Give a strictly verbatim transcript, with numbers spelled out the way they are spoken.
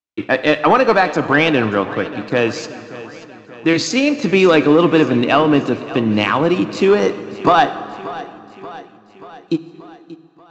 I, I want to go back to Brandon real quick because there seemed to be like a little bit of an element of finality to it, but